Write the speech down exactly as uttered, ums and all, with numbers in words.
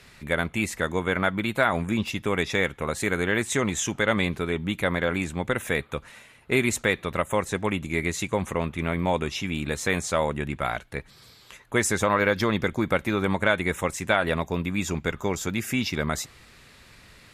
garantisca governabilità, un vincitore certo la sera delle elezioni, il superamento del bicameralismo perfetto e il rispetto tra forze politiche che si confrontino in modo civile, senza odio di parte. Queste sono le ragioni per cui Partito Democratico e Forza Italia hanno condiviso un percorso difficile, ma si